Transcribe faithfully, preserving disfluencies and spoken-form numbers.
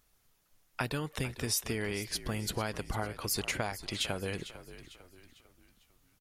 I don't think this theory explains why the particles attract each other.